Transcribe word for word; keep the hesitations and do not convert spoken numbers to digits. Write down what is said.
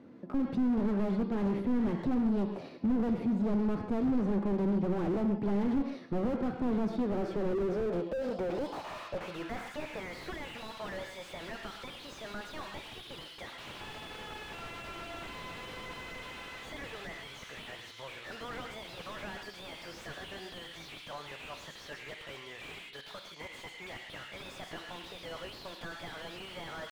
Camping ravagé par les flammes à Cagnes. Nouvelle fusillade mortelle dans un camp de migrants à Lanne-Plage. Reportage à suivre sur la maison du Pays de Lick. Et puis du basket, le soulagement pour le S S M Le Portel qui se maintient en Belgique élite. C'est le journal de Disco Jones. Bonjour. Bonjour Xavier, bonjour à toutes et à tous. Un jeune de dix-huit ans en urgence absolue après une chute de trottinette cette nuit à Caen. Les sapeurs-pompiers de rue sont intervenus vers